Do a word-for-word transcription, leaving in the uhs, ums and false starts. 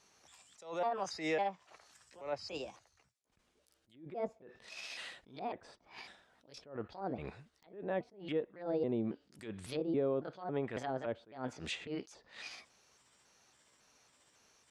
Till then, I'll see you when I see you. You guessed it. Next, we started plumbing. I didn't actually get really any good video of the plumbing because I was actually on some shoots.